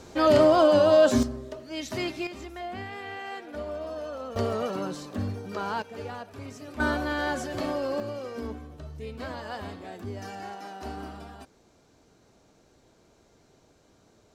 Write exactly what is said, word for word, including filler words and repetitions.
Δυστυχισμένος, μακριά απ' της μάνας μου την αγκαλιά.